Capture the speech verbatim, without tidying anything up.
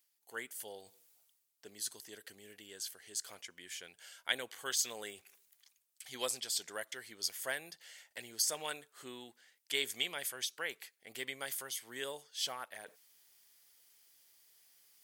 grateful the musical theater community is for his contribution. I know personally, he wasn't just a director, he was a friend, and he was someone who gave me my first break and gave me my first real shot at